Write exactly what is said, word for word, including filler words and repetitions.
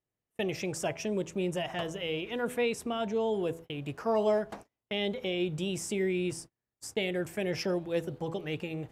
finishing section, which means it has a interface module with a decurler and a D-series standard finisher with booklet making